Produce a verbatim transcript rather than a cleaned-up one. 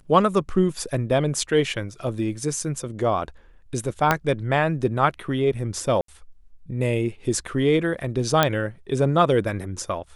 One of the proofs and demonstrations of the existence of God is the fact that man did not create himself. Nay, his creator and designer is another than himself.